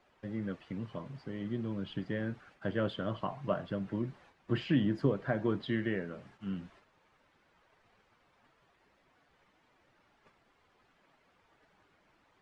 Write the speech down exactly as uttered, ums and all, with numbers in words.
一定的平衡，所以运动的时间还是要选好，晚上不不适宜做太过剧烈的，嗯。